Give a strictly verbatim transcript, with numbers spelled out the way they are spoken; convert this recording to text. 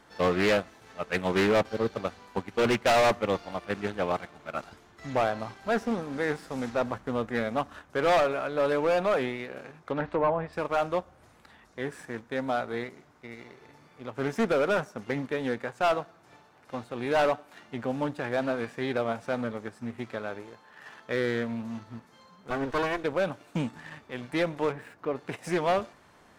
todavía la tengo viva, pero ahorita un poquito delicada, pero con la fe en Dios ya va a recuperarla. Bueno, es un, son etapas que uno tiene, ¿no? Pero lo, lo de bueno, y con esto vamos a ir cerrando, es el tema de, eh, y los felicito, ¿verdad? Son veinte años de casado, consolidado y con muchas ganas de seguir avanzando en lo que significa la vida. Eh, lamentablemente, bueno, el tiempo es cortísimo